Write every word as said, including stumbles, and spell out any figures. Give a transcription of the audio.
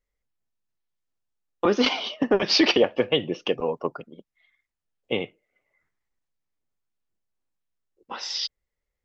別に手芸やってないんですけど、特に。ええ。まあ、